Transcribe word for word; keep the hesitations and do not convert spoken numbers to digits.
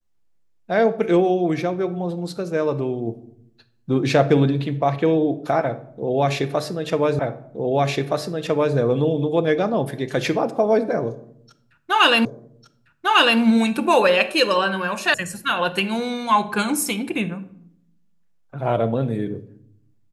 É, eu, eu já ouvi algumas músicas dela, do, do- já pelo Linkin Park, eu, cara, eu achei fascinante a voz dela. Eu achei fascinante a voz dela. Eu não, não vou negar, não. Fiquei cativado com a voz dela. Não, ela é, não, ela é muito boa, é aquilo, ela não é um chefe sensacional, ela tem um alcance incrível. Cara, maneiro.